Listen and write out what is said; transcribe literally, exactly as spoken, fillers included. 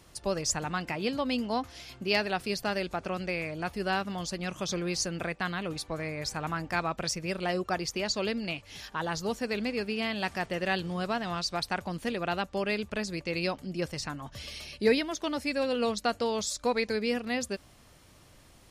de Salamanca. Y el domingo, día de la fiesta del patrón de la ciudad, Monseñor José Luis Retana, el obispo de Salamanca, va a presidir la Eucaristía solemne a las doce del mediodía en la Catedral Nueva. Además, va a estar concelebrada por el Presbiterio Diocesano. Y hoy hemos conocido los datos COVID hoy viernes de